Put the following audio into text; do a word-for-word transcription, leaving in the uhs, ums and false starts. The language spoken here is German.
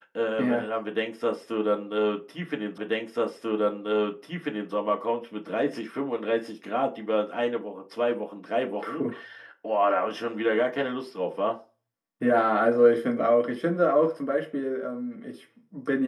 Äh, wenn du Ja. dann bedenkst, dass du dann äh, tief in den bedenkst, dass du dann äh, tief in den Sommer kommst mit dreißig, fünfunddreißig Grad über eine Woche, zwei Wochen, drei Wochen. Puh. Boah, da habe ich schon wieder gar keine Lust drauf, wa? Ja, also ich finde auch, ich finde auch zum Beispiel, ähm, ich bin